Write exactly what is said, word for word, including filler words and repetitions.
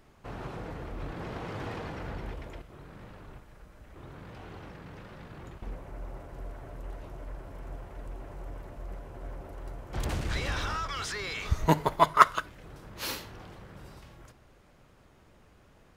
Wir haben sie!